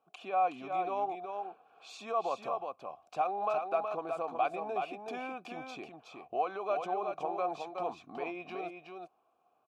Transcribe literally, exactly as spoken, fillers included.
키아 유기농, 유기농 씨어버터, 씨어버터 장맛닷컴에서 맛있는 히트 김치, 김치. 원료가 좋은 건강식품 메이준